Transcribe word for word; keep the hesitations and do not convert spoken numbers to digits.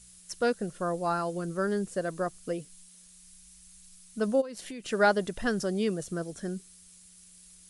spoken for a while when Vernon said abruptly, "The boy's future rather depends on you, Miss Middleton."